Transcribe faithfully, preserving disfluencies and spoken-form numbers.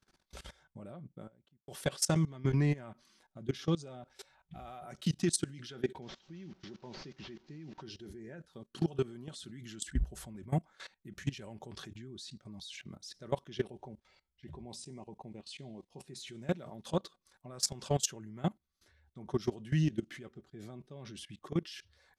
Voilà, bah, qui, pour faire simple, m'a mené à, à deux choses, à, à, à quitter celui que j'avais construit, ou que je pensais que j'étais, ou que je devais être, pour devenir celui que je suis profondément. Et puis j'ai rencontré Dieu aussi pendant ce chemin. C'est alors que j'ai recon... j'ai commencé ma reconversion professionnelle, entre autres, en la centrant sur l'humain. Donc aujourd'hui, depuis à peu près vingt ans, je suis coach.